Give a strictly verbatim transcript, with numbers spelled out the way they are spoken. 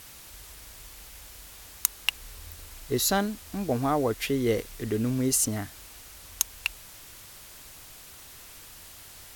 Esuan mbɔho awɔtwe yɛ aduonum esia.